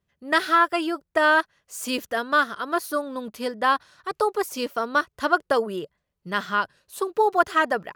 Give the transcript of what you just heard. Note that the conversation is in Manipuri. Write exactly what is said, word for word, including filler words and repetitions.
ꯅꯍꯥꯛ ꯑꯌꯨꯛꯇ ꯁꯤꯐꯠ ꯑꯃ ꯑꯃꯁꯨꯡ ꯅꯨꯡꯊꯤꯜꯗ ꯑꯇꯣꯞꯄ ꯁꯤꯐꯠ ꯑꯃ ꯊꯕꯛ ꯇꯧꯏ! ꯅꯍꯥꯛ ꯁꯨꯡꯄꯣ ꯄꯣꯊꯥꯗꯕ꯭ꯔꯥ?